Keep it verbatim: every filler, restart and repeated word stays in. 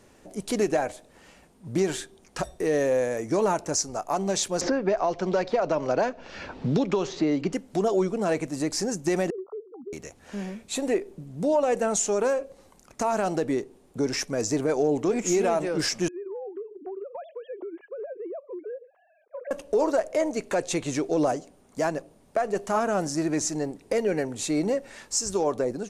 İki lider bir ta, e, yol haritasında anlaşması ve altındaki adamlara bu dosyaya gidip buna uygun hareket edeceksiniz demeleriydi. Hı hı. Şimdi bu olaydan sonra Tahran'da bir görüşme, zirve oldu. Üçlü İran diyorsun. üçlü Orada en dikkat çekici olay, yani bence Tahran zirvesinin en önemli şeyini, siz de oradaydınız.